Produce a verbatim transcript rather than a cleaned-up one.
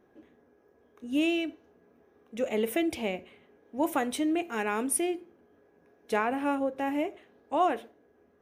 ये जो एलिफेंट है वो फंक्शन में आराम से जा रहा होता है और